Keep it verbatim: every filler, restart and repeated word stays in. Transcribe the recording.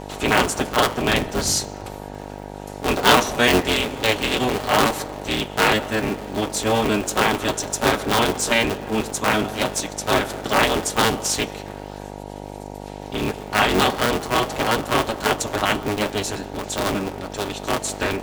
Finanzdepartements. Und auch wenn die Regierung auf die beiden Motionen zweiundvierzig zwölf neunzehn und zweiundvierzig zwölf dreiundzwanzig in einer Antwort geantwortet hat, so behandeln wir diese Motionen natürlich trotzdem